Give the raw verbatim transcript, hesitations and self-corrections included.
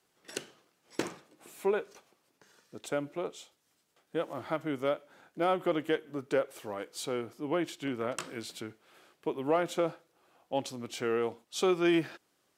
flip the template. Yep, I'm happy with that. Now I've got to get the depth right. So the way to do that is to put the writer onto the material. So the